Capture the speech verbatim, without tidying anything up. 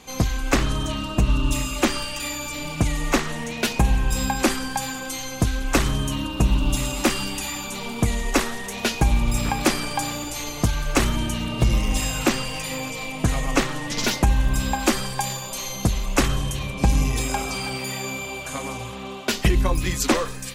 These words,